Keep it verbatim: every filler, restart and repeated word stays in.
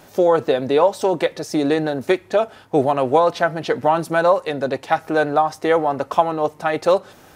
for them. They also get to see Lyndon Victor, who won a World Championship bronze medal in the decathlon last year, won the Commonwealth title.